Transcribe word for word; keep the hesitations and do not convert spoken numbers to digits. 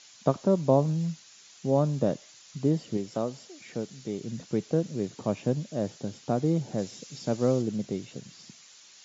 Doctor Baum warned that these results should be interpreted with caution as the study has several limitations.